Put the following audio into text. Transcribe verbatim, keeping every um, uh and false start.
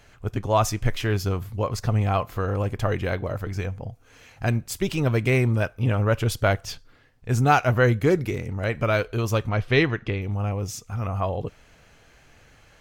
with the glossy pictures of what was coming out for like Atari Jaguar, for example. And speaking of a game that, you know, in retrospect is not a very good game, right? But I, it was like my favorite game when I was, I don't know how old.